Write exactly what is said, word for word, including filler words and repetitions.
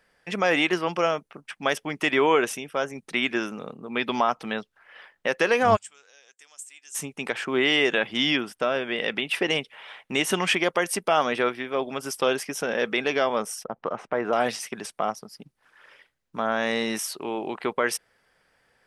A grande maioria eles vão pra, pro, tipo, mais pro interior, assim, fazem trilhas no, no meio do mato mesmo. É até legal, tipo, é, tem umas trilhas assim, tem cachoeira, rios e tal, é bem, é bem diferente. Nesse eu não cheguei a participar, mas já ouvi algumas histórias que são- é bem legal as, a- as paisagens que eles passam, assim. Mas o, o que eu participei